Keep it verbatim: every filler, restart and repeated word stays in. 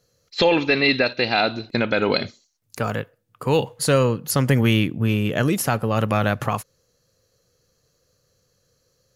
solve the need that they had in a better way. Got it. Cool. So something we we at least talk a lot about at Profit